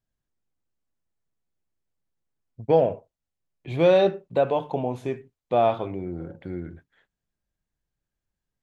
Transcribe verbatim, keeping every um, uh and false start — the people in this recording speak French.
Bon, je vais d'abord commencer par le, de,